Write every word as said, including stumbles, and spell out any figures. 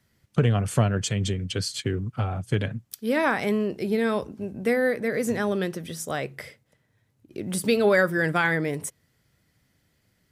putting on a front or changing just to uh, fit in. Yeah. And, you know, there there is an element of just like, just being aware of your environment.